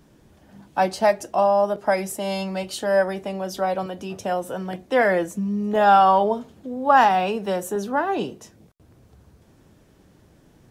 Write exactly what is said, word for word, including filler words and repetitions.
I checked all the pricing, make sure everything was right on the details, and like, there is no way this is right.